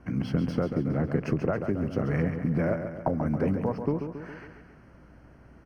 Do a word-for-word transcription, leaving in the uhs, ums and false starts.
sense tindrà que sotrac, sense haver d'augmentar impostos